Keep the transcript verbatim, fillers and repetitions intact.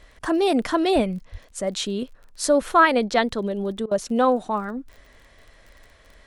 "Come in, come in," said she. "So fine a gentleman will do us no harm."